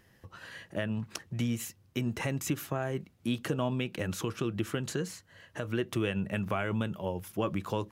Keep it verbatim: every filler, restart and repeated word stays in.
And these intensified economic and social differences have led to an environment of what we call